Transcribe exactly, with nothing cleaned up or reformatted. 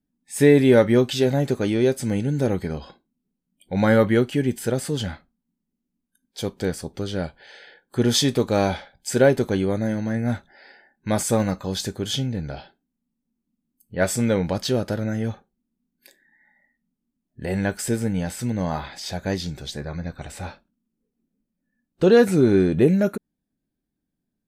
生理は病気じゃないとか言うやつもいるんだろうけど、お前は病気より辛そうじゃん。ちょっとやそっとじゃ、苦しいとか辛いとか言わないお前が、真っ青な顔して苦しんでんだ。休んでも罰は当たらないよ。連絡せずに休むのは社会人としてダメだからさ。とりあえず連絡